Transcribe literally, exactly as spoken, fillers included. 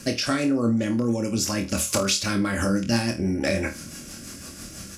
like trying to remember what it was like the first time I heard that, and, and